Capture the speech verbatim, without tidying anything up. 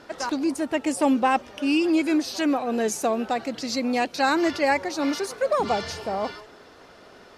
Tu widzę, takie są babki, nie wiem z czym one są, takie czy ziemniaczane, czy jakaś, no muszę spróbować to.